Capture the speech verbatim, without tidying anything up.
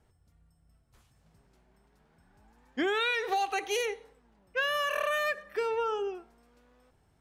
Ih, volta aqui! Caraca, mano!